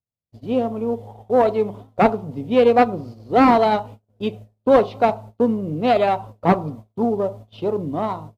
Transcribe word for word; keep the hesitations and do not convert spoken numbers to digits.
землю ходим, как двери вокзала, и точка туннеля, как дуло черна.